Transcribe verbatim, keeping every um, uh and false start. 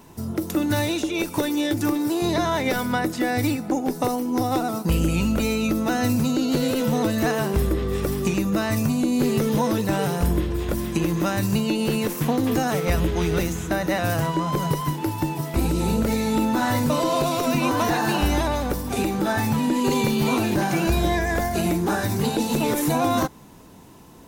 Tunaishi kwenye dunia ya majaribu Allah. Nilinde imani Mola, imani Mola, imani funga yangu iwe salama. Nilinde imani oh, imani ya imani Mola, imani funga